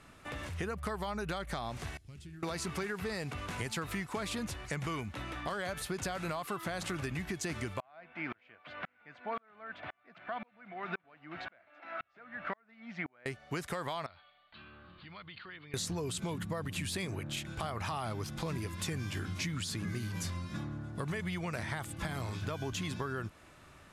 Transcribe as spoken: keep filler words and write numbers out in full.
Hit up Carvana dot com, punch in your license plate or V I N, answer a few questions, and boom, our app spits out an offer faster than you could say goodbye dealerships. And spoiler alert, it's probably more than what you expect. Sell your car the easy way with Carvana. You might be craving a slow smoked barbecue sandwich piled high with plenty of tender, juicy meat. Or maybe you want a half pound double cheeseburger and